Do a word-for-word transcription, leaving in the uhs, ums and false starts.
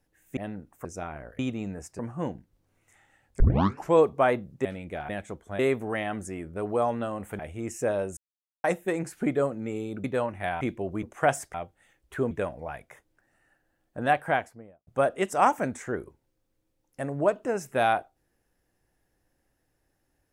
and desire. Feeding this from whom? The quote by Danny Guy, financial plan. Dave Ramsey, the well-known, he says, "I things we don't need, we don't have, people we press have to them don't like." And that cracks me up. But it's often true. And what does that